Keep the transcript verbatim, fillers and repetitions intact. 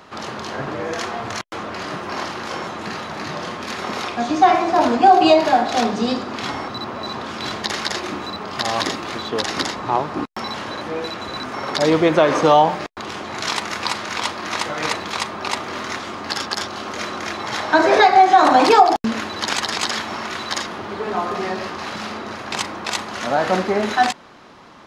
好，接下来就是我们右边的摄影机。好，谢谢。好，来右边再一次哦。好，接下来看上我们右。这边到这边。来中间。